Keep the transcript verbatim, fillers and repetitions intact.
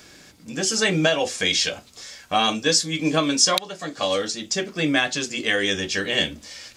This is a metal fascia. Um, this you can come in several different colors. It typically matches the area that you're in.